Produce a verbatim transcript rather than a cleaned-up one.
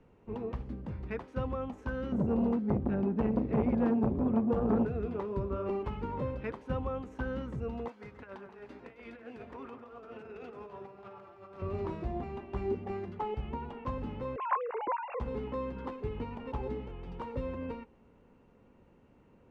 Hep zamansız mı biter de eğlen kurbanın olan. Hep zamansız mı biter de eğlen kurbanın olan.